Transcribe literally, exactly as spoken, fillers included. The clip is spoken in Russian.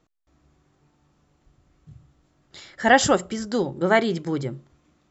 хорошо в пизду говорить будем